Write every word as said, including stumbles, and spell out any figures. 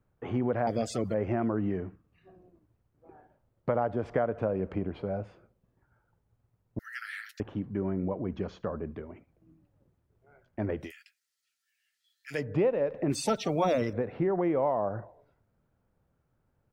he would have us obey him or you. But I just got to tell you, Peter says, we're going to have to keep doing what we just started doing. And they did. They did it in such a way that here we are